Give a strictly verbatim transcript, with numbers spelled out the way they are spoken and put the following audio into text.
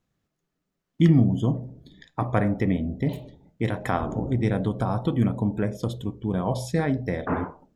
Il muso, apparentemente, era cavo ed era dotato di una complessa struttura ossea interna.